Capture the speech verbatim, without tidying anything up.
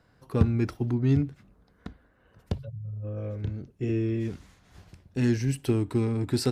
comme Metro Boomin. Euh, et, et juste que, que ça